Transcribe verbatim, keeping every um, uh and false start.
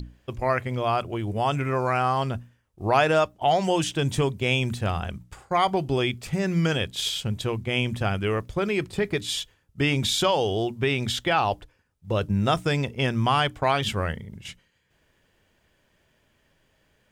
the parking lot. We wandered around right up almost until game time, probably ten minutes until game time. There were plenty of tickets being sold, being scalped, but nothing in my price range.